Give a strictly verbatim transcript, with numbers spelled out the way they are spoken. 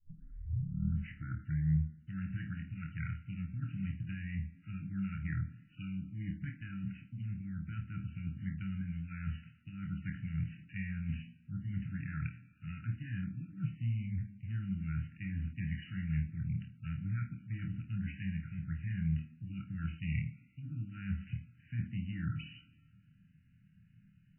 from Our Integrity Podcast, but unfortunately today uh, we're not here. So we have picked out one of our best episodes we've done in the last five or six months, and we're going to re-air it. Uh, again, what we're seeing here in the West is, is extremely important. Uh, we have to be able to understand and comprehend what we're seeing. Over the last fifty years,